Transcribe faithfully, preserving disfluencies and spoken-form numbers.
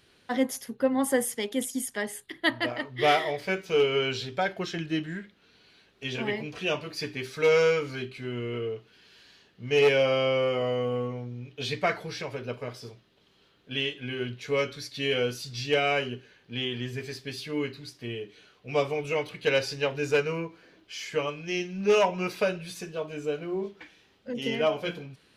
Arrête tout, comment ça se fait? Qu'est-ce qui se passe? Bah, bah en fait, euh, j'ai pas accroché le début et j'avais Ouais. compris un peu que c'était fleuve et que. Mais euh, j'ai pas accroché en fait la première saison. Les, le, tu vois, tout ce qui est euh, C G I, les, les effets spéciaux et tout, c'était. On m'a vendu un truc à la Seigneur des Anneaux. Je suis un énorme fan du Seigneur des Anneaux. Et Ok. là, en fait, on